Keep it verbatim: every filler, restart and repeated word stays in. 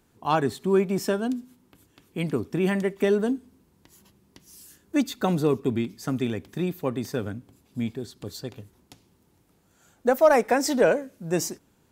R is two eighty-seven into three hundred Kelvin, which comes out to be something like three forty-seven meters per second. Therefore, I consider this